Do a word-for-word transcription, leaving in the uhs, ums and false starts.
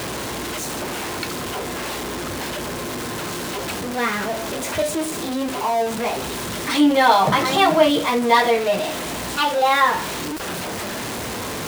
Wow, it's Christmas Eve already. I know. I can't wait another minute. I know.